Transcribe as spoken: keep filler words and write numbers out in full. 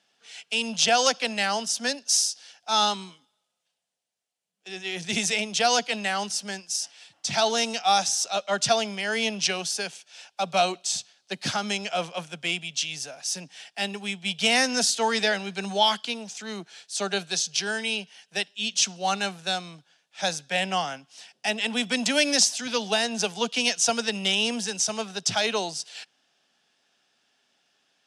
angelic announcements, um, these angelic announcements telling us, uh, or telling Mary and Joseph about the coming of, of the baby Jesus. And, and we began the story there, and we've been walking through sort of this journey that each one of them has been on. And, and we've been doing this through the lens of looking at some of the names and some of the titles